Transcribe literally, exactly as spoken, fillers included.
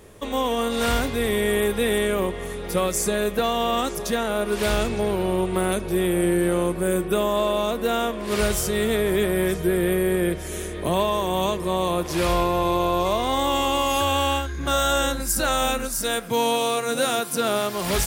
ندیدی و تا صدات کردم اومدی و به دادم رسیدی آقا جان. من سر سپردتم